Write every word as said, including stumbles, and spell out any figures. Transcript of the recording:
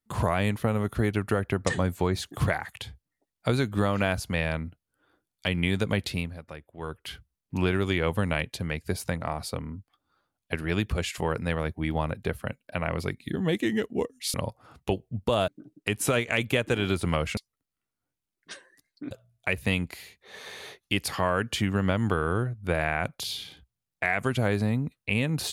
cry in front of a creative director, but my voice cracked. I was a grown-ass man. I knew that my team had like worked literally overnight to make this thing awesome. I'd really pushed for it, and they were like, we want it different. And I was like, you're making it worse. No, but but it's like, I get that it is emotional. I think it's hard to remember that advertising and